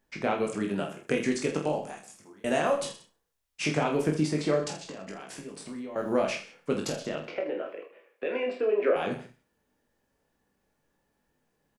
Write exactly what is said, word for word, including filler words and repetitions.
Chicago three to nothing. Patriots get the ball back. Three and out. Chicago fifty-six-yard touchdown drive. Fields three-yard rush for the touchdown. ten to nothing. Then the ensuing drive.